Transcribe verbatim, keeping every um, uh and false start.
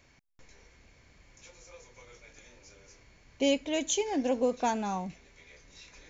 переключи на другой канал